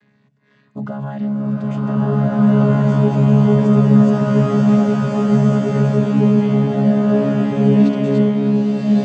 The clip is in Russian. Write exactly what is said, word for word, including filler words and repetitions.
Уговариваю душу.